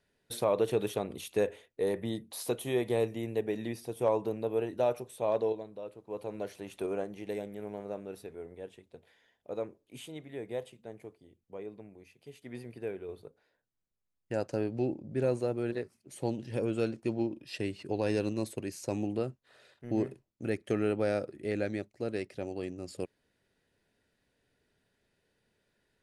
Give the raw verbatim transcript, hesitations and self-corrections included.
sahada çalışan işte e, bir statüye geldiğinde belli bir statü aldığında böyle daha çok sahada olan daha çok vatandaşla işte öğrenciyle yan yana olan adamları seviyorum gerçekten. Adam işini biliyor gerçekten çok iyi. Bayıldım bu işe. Keşke bizimki de öyle olsa. Ya tabii bu biraz daha böyle son ya özellikle bu şey olaylarından sonra İstanbul'da Hı bu hı. rektörlere bayağı eylem yaptılar ya Ekrem olayından sonra.